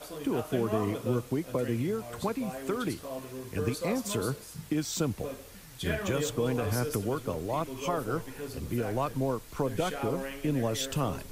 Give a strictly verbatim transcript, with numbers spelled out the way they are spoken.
to a four-day work week by the year twenty thirty? And the answer is simple. You're just going to have to work a lot harder and be a lot more productive in less time.